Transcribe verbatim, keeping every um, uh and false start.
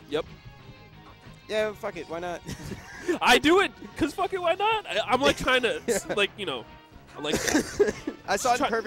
Yep. Yeah, fuck it. Why not? I do it because fuck it. Why not? I, I'm like trying to, like, you know, I like that. I saw it in perfect.